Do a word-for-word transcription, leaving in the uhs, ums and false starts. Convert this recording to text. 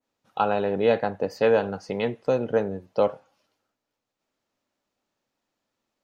a la alegría que antecede al nacimiento del Redentor.